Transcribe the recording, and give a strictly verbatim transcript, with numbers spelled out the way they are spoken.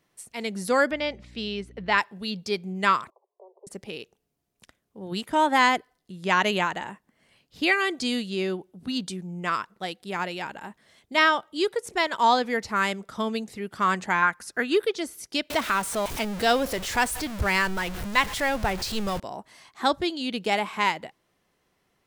and exorbitant fees that we did not anticipate. We call that yada yada. Here on Do You, we do not like yada yada. Now, you could spend all of your time combing through contracts, or you could just skip the hassle and go with a trusted brand like Metro by T-Mobile, helping you to get ahead